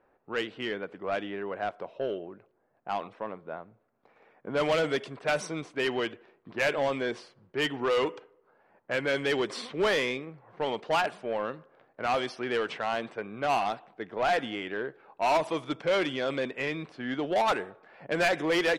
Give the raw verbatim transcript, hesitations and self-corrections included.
right here that the gladiator would have to hold out in front of them. And then one of the contestants, they would get on this big rope, and then they would swing from a platform, and obviously they were trying to knock the gladiator off of the podium and into the water. And that